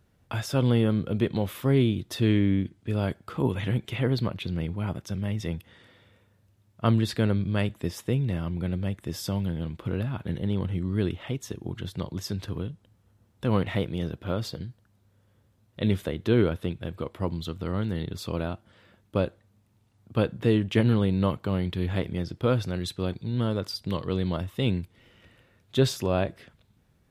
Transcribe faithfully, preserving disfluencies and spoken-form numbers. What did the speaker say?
I suddenly am a bit more free to be like, cool, they don't care as much as me. Wow, that's amazing. I'm just going to make this thing now. I'm going to make this song and I'm going to put it out. And anyone who really hates it will just not listen to it. They won't hate me as a person. And if they do, I think they've got problems of their own they need to sort out. But but they're generally not going to hate me as a person. They'll just be like, no, that's not really my thing. Just like